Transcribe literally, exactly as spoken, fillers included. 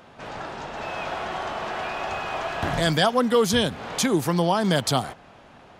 And that one goes in. Two from the line that time.